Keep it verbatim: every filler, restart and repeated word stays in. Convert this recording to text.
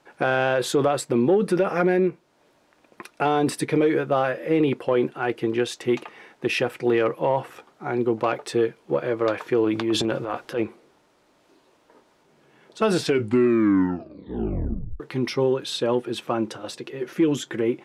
Uh, so that's the mode that I'm in, and to come out at that at any point I can just take the shift layer off and go back to whatever I feel like using at that time. So as I said, the control itself is fantastic. It feels great.